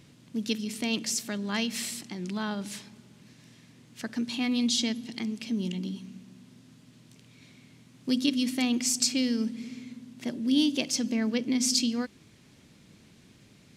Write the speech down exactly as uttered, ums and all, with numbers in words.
We give you thanks for life and love, for companionship and community. We give you thanks, too, that we get to bear witness to your